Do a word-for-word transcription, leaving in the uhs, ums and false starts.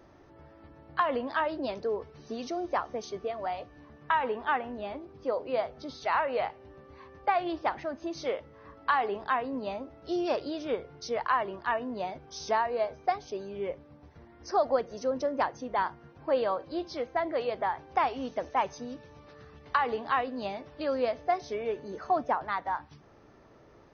二零二一年度集中缴费时间为二零二零年九月至十二月，待遇享受期是二零二一年一月一日至二零二一年十二月三十一日。错过集中征缴期的，会有一至三个月的待遇等待期。二零二一年六月三十日以后缴纳的，